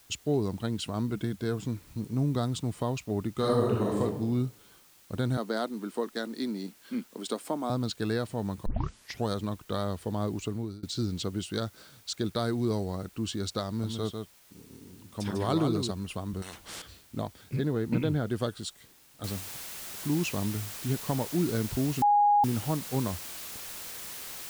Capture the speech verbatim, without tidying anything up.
sproget omkring svampe, det, det er jo sådan, nogle gange sådan nogle fagsprog, det gør jo, det holder folk ude. Og den her verden vil folk gerne ind i. Mm. Og hvis der er for meget, man skal lære for, man kommer, tror jeg nok, der er for meget utålmodighed i tiden. Så hvis jeg skælder dig ud over, at du siger stamme, så, så kommer du aldrig ud af samme svampe. Nå, anyway, men den her, det er faktisk, altså, fluesvampe, de her kommer ud af en pose, min hånd under